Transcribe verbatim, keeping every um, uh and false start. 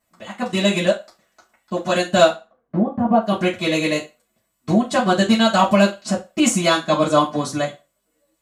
Backup दिलं गेलं. तोपर्यंत दोन धाबा कंप्लीट केले गेले. दोनच्या मदतीनं धावपळ छत्तीस या अंकावर जाऊन पोहोचलाय.